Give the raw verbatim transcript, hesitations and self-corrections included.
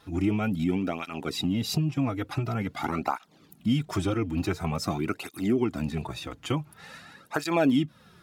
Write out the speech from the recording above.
우리만 이용당하는 것이니 신중하게 판단하기 바란다. 이 구절을 문제 삼아서 이렇게 의혹을 던진 것이었죠. 하지만 이